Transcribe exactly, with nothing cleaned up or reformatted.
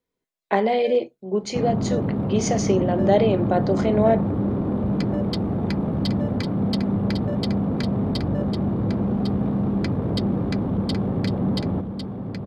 Hala ere, gutxi batzuk giza zein landareen patogenoak